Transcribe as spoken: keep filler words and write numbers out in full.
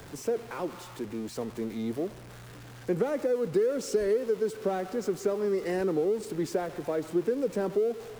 set out to do something evil. In fact, I would dare say that this practice of selling the animals to be sacrificed within the temple